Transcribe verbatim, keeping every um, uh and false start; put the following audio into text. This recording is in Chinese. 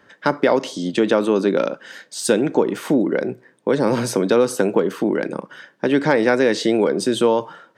它标题就叫做这个神鬼妇人。我想说什么叫做神鬼妇人哦？他去看一下这个新闻是说